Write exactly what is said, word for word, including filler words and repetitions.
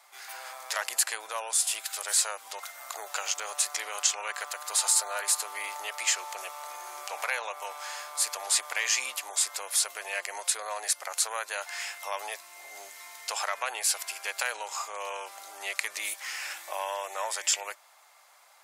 Tragické udalosti, ktoré sa dotknú každého citlivého človeka, tak to sa scenáristovi nepíše úplne dobre, lebo si to musí prežiť, musí to v sebe nejak emocionálne spracovať a hlavne to hrabanie sa v tých detailoch niekedy naozaj človek